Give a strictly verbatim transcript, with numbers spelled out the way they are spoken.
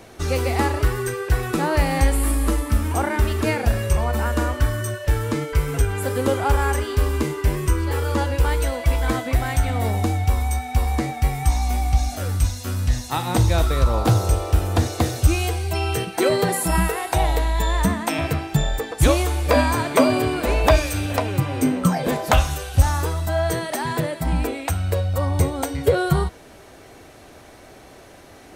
G G R Kawes orang mikir Muhammad Anam sedulur Orari Syarul Abimanyu Vina Abimanyu Aangga Pero